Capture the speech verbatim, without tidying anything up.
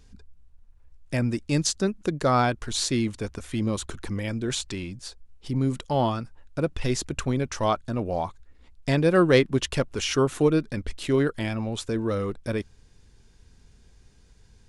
And the instant the guide perceived that the females could command their steeds, he moved on at a pace between a trot and a walk, and at a rate which kept the sure-footed and peculiar animals they rode at a